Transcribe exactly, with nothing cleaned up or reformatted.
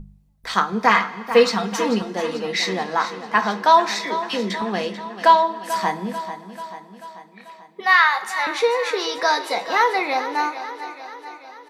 唐代非常著名的一位诗人了，他和高适并称为高岑。那岑参是一个怎样的人呢？